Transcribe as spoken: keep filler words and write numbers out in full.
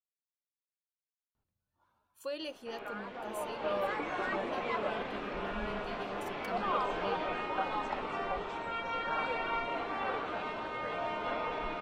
Fue elegida como Casey Lady, una mujer que regularmente lleva su cámara con ella.